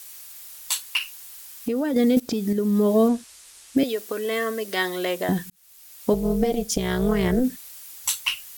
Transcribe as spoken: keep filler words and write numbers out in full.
Iwaco ni tic lumoko me yubo lengo me gang lega obubedi ceng angwen.